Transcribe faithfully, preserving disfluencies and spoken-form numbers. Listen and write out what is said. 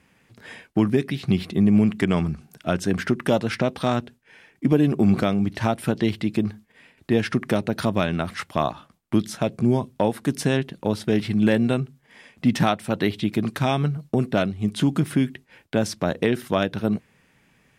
wohl wirklich nicht in den Mund genommen, als er im Stuttgarter Stadtrat über den Umgang mit Tatverdächtigen der Stuttgarter Krawallnacht sprach. Lutz hat nur aufgezählt, aus welchen Ländern die Tatverdächtigen kamen und dann hinzugefügt, dass bei elf weiteren